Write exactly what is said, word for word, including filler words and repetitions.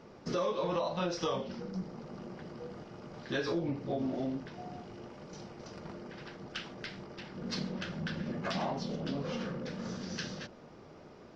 Da aber der Affe ist da. Der ist oben, oben, oben. Ganz wurscht.